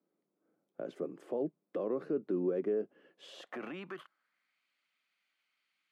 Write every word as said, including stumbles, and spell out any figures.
as van voltorige doege skriebe